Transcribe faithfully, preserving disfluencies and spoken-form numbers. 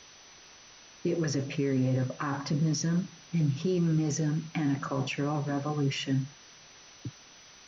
It was a period of optimism and hedonism and a cultural revolution.